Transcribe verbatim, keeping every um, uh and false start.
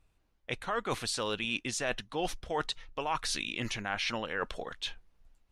A cargo facility is at Gulfport Biloxi International Airport.